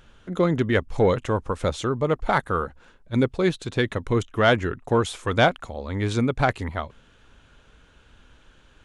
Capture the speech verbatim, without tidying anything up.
going to be a poet or professor, but a packer, and the place to take a postgraduate course for that calling is in the packing house.